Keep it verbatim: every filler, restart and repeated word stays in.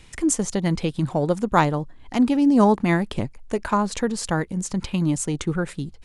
consisted in taking hold of the bridle and giving the old mare a kick that caused her to start instantaneously to her feet.